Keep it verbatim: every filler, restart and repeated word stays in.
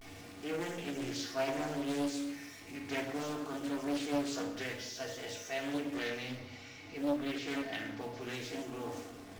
Even in his final years, he tackled controversial subjects such as family planning, immigration, and population growth.